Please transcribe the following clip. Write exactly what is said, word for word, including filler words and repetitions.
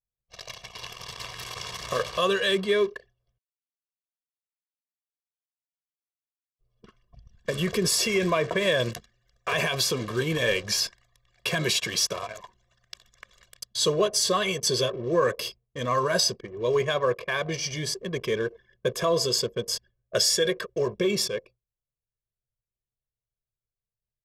our other egg yolk. And you can see in my pan, I have some green eggs, chemistry style. So what science is at work in our recipe? Well, we have our cabbage juice indicator that tells us if it's acidic or basic.